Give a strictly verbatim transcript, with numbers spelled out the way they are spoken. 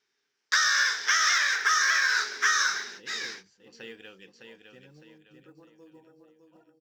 O sea, yo creo que, o sea, yo creo que, o sea, yo creo que,